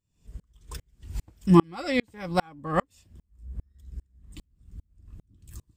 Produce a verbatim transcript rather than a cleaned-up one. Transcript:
My mother used to have loud burps.